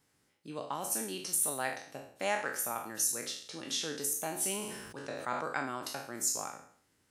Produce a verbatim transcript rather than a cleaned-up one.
You will also need to select the fabric softener switch to ensure dispensing with the proper amount of rinse water.